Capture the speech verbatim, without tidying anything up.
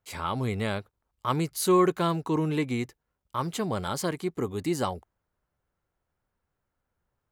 ह्या म्हयन्याक आमी चड काम करून लेगीत आमच्या मनासारकी प्रगती जावंक